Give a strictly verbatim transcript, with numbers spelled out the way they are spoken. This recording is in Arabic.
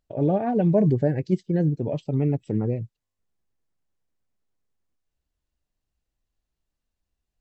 الله اعلم برضه، فاهم؟ اكيد في ناس بتبقى اشطر منك في المجال.